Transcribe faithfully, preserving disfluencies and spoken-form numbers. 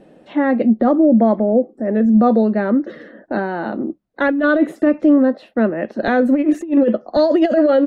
tag Double Bubble and its bubble gum. Um, I'm not expecting much from it, as we've seen with all the other ones